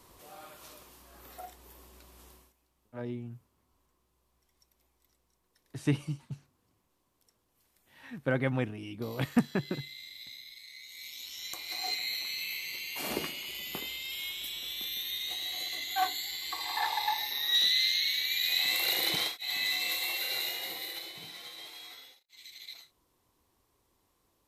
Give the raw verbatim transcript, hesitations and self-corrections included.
Ahí. Sí. Pero que es muy rico.